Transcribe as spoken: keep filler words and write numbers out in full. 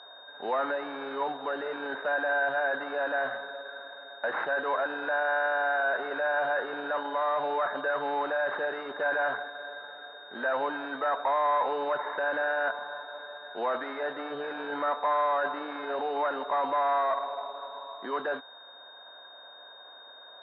ومن يضلل فلا هادي له. أشهد أن لا إله إلا الله وحده لا شريك له، له البقاء والثناء، وبيده المقادير والقضاء. يدبر